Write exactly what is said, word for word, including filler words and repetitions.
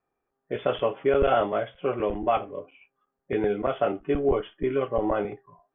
Es asociada a maestros lombardos en el más antiguo estilo románico.